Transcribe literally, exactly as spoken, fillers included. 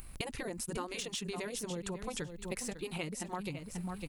In appearance, the Dalmatian should be very similar to a pointer, except in head and marking.